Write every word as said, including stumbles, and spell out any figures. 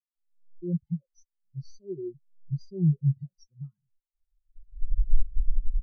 impacts the soul, the soul impacts the body.